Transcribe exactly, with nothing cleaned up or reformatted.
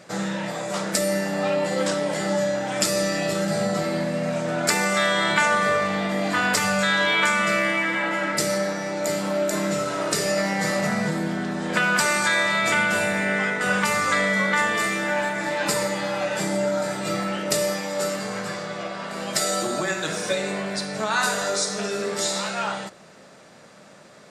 When the fame's prize loose,